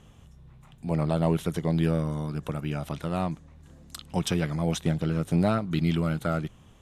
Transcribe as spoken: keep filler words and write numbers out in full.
bueno, lan hau irtetzeko ondio depora bila falta da, otsaiak hamabostian kaleratzen da, biniluan eta